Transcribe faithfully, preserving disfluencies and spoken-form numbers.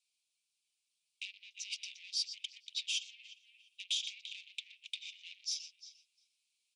Wenn sich die Maus gedrückt stellen, entsteht eine Druckdifferenz.